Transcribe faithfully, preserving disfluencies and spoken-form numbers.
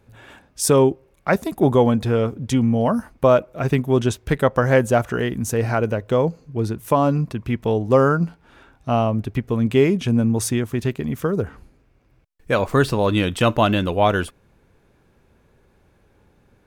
So I think we'll go into do more, but I think we'll just pick up our heads after eight and say, how did that go? Was it fun? Did people learn? Um, did people engage? And then we'll see if we take it any further. Yeah, well, first of all, you know, jump on in the waters.